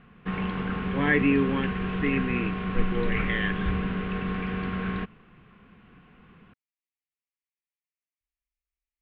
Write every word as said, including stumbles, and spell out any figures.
Why do you want to see me? The boy asked.